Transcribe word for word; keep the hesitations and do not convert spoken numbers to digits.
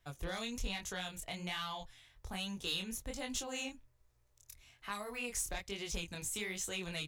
of throwing tantrums and now playing games potentially. How are we expected to take them seriously when they